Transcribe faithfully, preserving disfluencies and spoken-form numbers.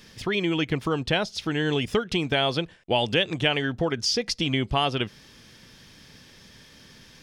Three newly confirmed tests for nearly thirteen thousand, while Denton County reported sixty new positive